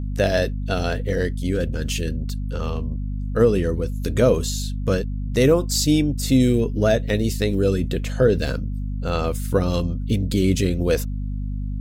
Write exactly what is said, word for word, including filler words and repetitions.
that uh, Eric, you had mentioned um, earlier with the ghosts, but they don't seem to let anything really deter them uh, from engaging with